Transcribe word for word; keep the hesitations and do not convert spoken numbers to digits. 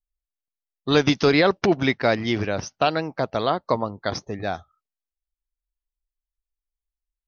L'editorial publica llibres tant en català com en castellà.